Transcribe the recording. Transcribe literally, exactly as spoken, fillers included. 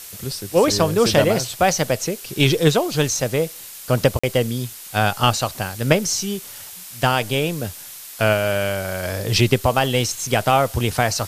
En plus, c'est, oui, oui, ils sont venus au chalet, dommage. Super sympathique. Et eux autres, je le savais qu'on était pour être amis euh, en sortant. Même si, dans la game, euh, j'ai été pas mal l'instigateur pour les faire sortir.